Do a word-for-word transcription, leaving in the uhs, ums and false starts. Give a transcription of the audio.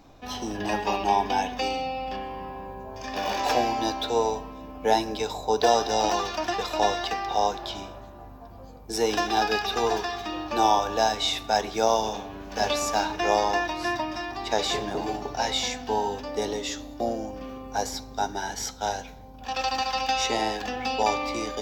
کینه و نامردی. خون تو رنگ خدا داد به خاک پاکی، زینب تو نالش فریاد در صحراست، چشم او اشک و دلش خون از غم اصغر. شمر با تیغ